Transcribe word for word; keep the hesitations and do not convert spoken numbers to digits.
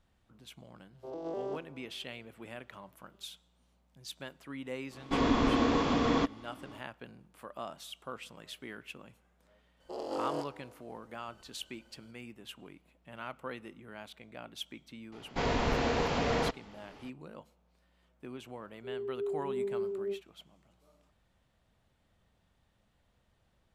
this morning. Well, wouldn't it be a shame if we had a conference and spent three days in church and nothing happened for us personally, spiritually? I'm looking for God to speak to me this week, and I pray that you're asking God to speak to you as well. Ask Him that. He will through His Word. Amen. Brother Coral, you come and preach to us, my brother.